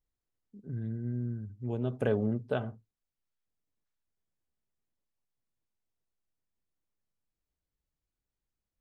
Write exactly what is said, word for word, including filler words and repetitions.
Mm, buena pregunta.